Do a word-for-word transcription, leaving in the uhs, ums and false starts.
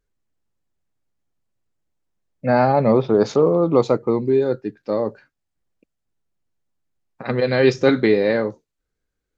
Nada, no, eso lo sacó de un video de TikTok. También he visto el video.